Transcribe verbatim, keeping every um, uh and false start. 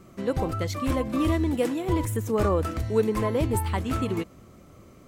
لكم تشكيلة كبيرة من جميع الاكسسوارات ومن ملابس حديث الولادة.